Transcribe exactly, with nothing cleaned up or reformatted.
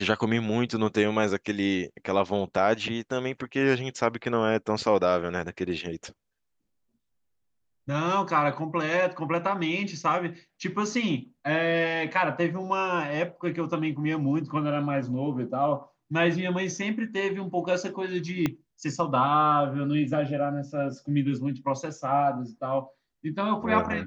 Já comi muito, não tenho mais aquele, aquela vontade, e também porque a gente sabe que não é tão saudável, né, daquele jeito. Não, cara, completo, completamente, sabe? Tipo assim, é, cara, teve uma época que eu também comia muito quando era mais novo e tal, mas minha mãe sempre teve um pouco essa coisa de ser saudável, não exagerar nessas comidas muito processadas e tal. Então eu fui aprendendo